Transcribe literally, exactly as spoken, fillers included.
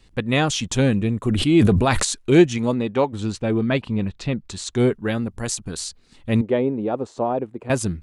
but now she turned and could hear the blacks urging on their dogs as they were making an attempt to skirt round the precipice and gain the other side of the chasm.